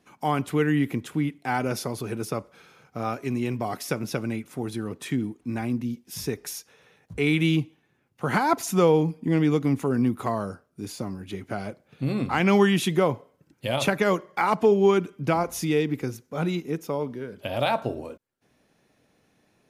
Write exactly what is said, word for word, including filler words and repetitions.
On Twitter, you can tweet at us. Also hit us up uh, in the inbox, seven seven eight, four oh two, nine six eight oh. Perhaps, though, you're going to be looking for a new car this summer, J-Pat. Mm. I know where you should go. Yeah. Check out applewood dot c a because, buddy, it's all good. At Applewood.